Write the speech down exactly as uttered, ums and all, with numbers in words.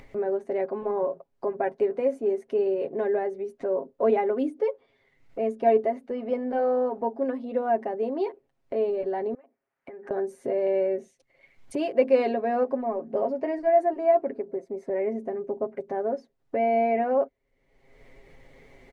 Me gustaría como compartirte si es que no lo has visto o ya lo viste. Es que ahorita estoy viendo Boku no Hero Academia, eh, el anime. Entonces, sí, de que lo veo como dos o tres horas al día porque pues mis horarios están un poco apretados, pero